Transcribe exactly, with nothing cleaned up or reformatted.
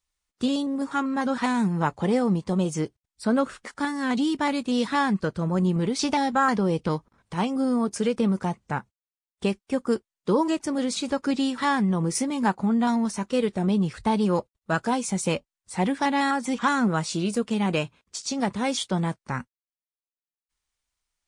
ティーン・ムハンマド・ハーンはこれを認めず、その副官アリー・バルディ・ハーンと共にムルシダーバードへと大軍を連れて向かった。結局、同月ムルシド・クリー・ハーンの娘が混乱を避けるために二人を和解させ、サルファラーズ・ハーンは退けられ、父が大主となった。